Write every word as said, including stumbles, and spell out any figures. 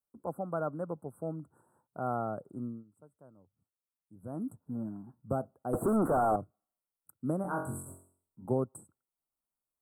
perform, but I've never performed uh, in such kind of event. Yeah. But I think uh, many artists got